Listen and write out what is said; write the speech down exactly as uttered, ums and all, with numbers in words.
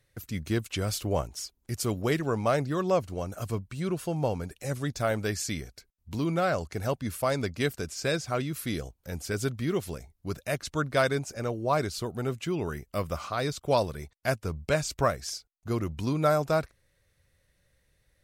If you give just once, it's a way to remind your loved one of a beautiful moment every time they see it. Blue Nile can help you find the gift that says how you feel and says it beautifully, with expert guidance and a wide assortment of jewelry of the highest quality at the best price. Go to Blue Nile dot com.